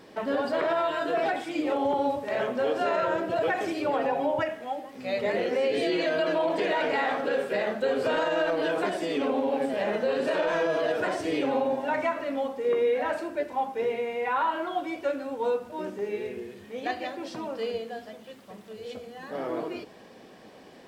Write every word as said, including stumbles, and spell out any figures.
Faire deux heures de papillon, faire deux heures de papillon. Alors on répond. Quel plaisir de monter la garde, faire deux heures de papillon, faire deux heures de papillon. La garde est montée, la soupe est trempée, allons vite nous reposer. Mais il y a quelque chose. La garde est montée, la soupe est trempée, allons vite.